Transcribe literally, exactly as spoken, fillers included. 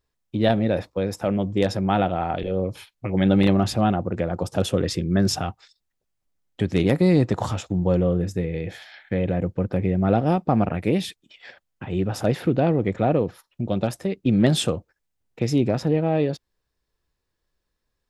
Y ya, mira, después de estar unos días en Málaga, yo recomiendo mínimo una semana porque la Costa del Sol es inmensa. Yo te diría que te cojas un vuelo desde el aeropuerto aquí de Málaga para Marrakech y ahí vas a disfrutar porque, claro, un contraste inmenso. Que sí, que vas a llegar y vas